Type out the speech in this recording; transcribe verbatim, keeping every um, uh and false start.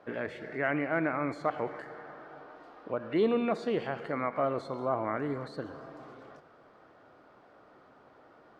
الأشياء. يعني أنا أنصحك، والدين النصيحة كما قال صلى الله عليه وسلم.